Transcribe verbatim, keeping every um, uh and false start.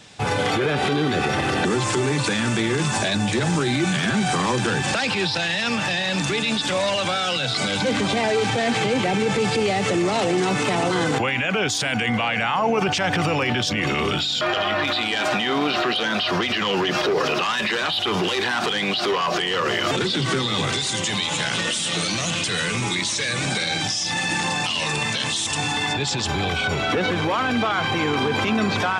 Good afternoon, everyone. Yours truly, Sam Beard, and Jim Reed, and Carl Gertz. Thank you, Sam, and greetings to all of our listeners. This is Harriet Presley, W P T F in Raleigh, North Carolina. Wayne Ennis standing by now with a check of the latest news. W P T F News presents Regional Report, a digest of late happenings throughout the area. This is Bill Ellis. This is Jimmy Caps. For the nocturne, we send as our best. This is Bill Hope. This is Warren Barfield with Kingdom Scott.